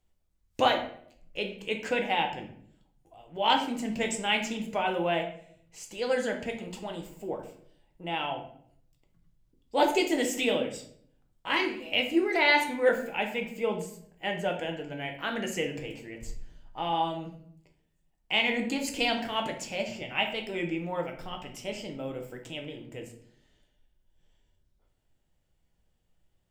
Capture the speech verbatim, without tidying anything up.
But it, it could happen. Washington picks nineteenth, by the way. Steelers are picking twenty-fourth. Now, let's get to the Steelers. I'm if you were to ask me where I think Fields ends up end of the night, I'm going to say the Patriots. Um, and it gives Cam competition. I think it would be more of a competition motive for Cam Newton because